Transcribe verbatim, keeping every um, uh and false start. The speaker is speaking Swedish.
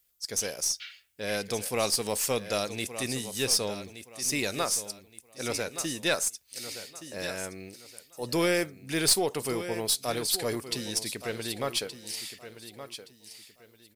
ska sägas. De får alltså vara födda nittionio som senast, eller vad säger jag, tidigast. Ehm, och då är, blir det svårt att få ihop om de allihop ska ha gjort tio stycken Premier League-matcher.